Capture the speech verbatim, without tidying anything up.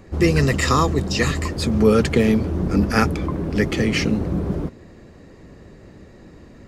Being in the car with Jack? It's a word game, an application.